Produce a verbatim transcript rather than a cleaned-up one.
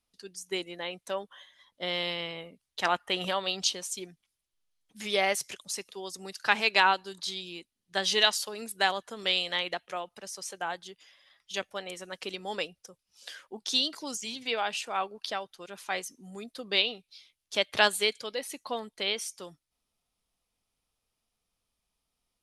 atitudes dele, né? Então, é, que ela tem realmente esse viés preconceituoso muito carregado de, das gerações dela também, né? E da própria sociedade japonesa naquele momento. O que, inclusive, eu acho algo que a autora faz muito bem, que é trazer todo esse contexto